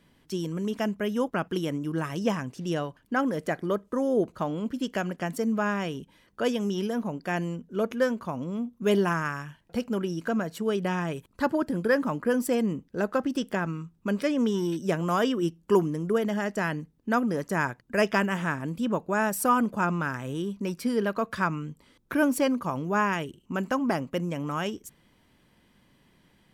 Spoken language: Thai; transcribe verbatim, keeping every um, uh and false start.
จีนมันมีการประยุกต์ปรับเปลี่ยนอยู่หลายอย่างทีเดียวนอกเหนือจากลดรูปของพิธีกรรมในการเส้นไหว้ก็ยังมีเรื่องของการลดเรื่องของเวลาเทคโนโลยีก็มาช่วยได้ถ้าพูดถึงเรื่องของเครื่องเส้นแล้วก็พิธีกรรมมันก็ยังมีอย่างน้อยอยู่อีกกลุ่มหนึ่งด้วยนะคะอาจารย์นอกเหนือจากรายการอาหารที่บอกว่าซ่อนความหมายในชื่อแล้วก็คำเครื่องเส้นของไหว้มันต้องแบ่งเป็นอย่างน้อย